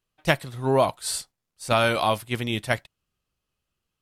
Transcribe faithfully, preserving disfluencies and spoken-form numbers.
Tactical Rocks. So I've given you tactical